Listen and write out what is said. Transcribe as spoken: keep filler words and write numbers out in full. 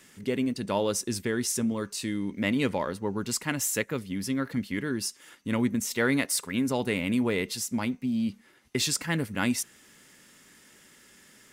Getting into Dallas is very similar to many of ours, where we're just kind of sick of using our computers. You know, we've been staring at screens all day anyway. It just might be, it's just kind of nice